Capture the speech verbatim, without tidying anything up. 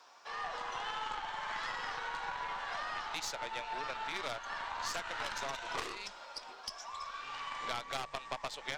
Hindi sa kanyang unang tira. Second one's on the way. Gagapang papasok yan.